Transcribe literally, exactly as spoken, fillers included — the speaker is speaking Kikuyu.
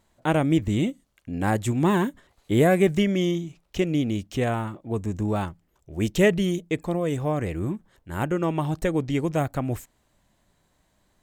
Aramithi na Jumaa ya gĩthimi kĩnini kĩa gũthuthua. Wikendi ĩkorwo ĩhoreru na andũ no mahote gũthiĩ gũthaka mũbira